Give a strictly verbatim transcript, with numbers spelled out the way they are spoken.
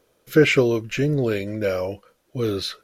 Official of Jingling now was